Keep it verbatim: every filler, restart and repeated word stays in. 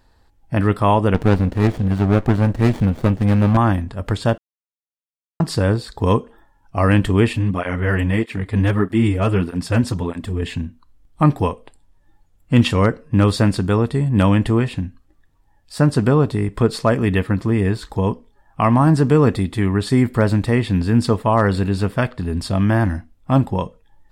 And recall that a presentation is a representation of something in the mind, a perception. Kant says, quote, "Our intuition, by our very nature, can never be other than sensible intuition." Unquote. In short, no sensibility, no intuition. Sensibility, put slightly differently, is, quote, "our mind's ability to receive presentations insofar as it is affected in some manner." Unquote.